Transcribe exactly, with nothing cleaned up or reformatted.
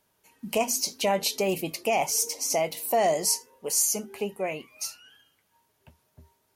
Guest judge David Gest said Furs was simply great.